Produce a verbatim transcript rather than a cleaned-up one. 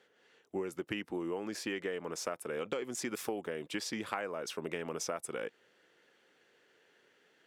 Whereas the people who only see a game on a Saturday, or don't even see the full game, just see highlights from a game on a Saturday,